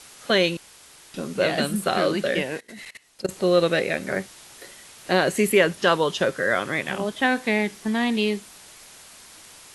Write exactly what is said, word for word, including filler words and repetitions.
playing of yes, themselves. Really cute. Just a little bit younger. Uh, Cece has double choker on right now. Double choker. It's the nineties.